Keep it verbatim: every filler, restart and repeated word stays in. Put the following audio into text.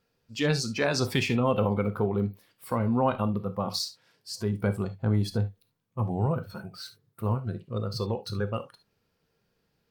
Jazz, jazz aficionado, I'm going to call him. Throw him right under the bus. Steve Beverley. How are you, Steve? I'm all right, thanks. Blimey. Well, that's a lot to live up to.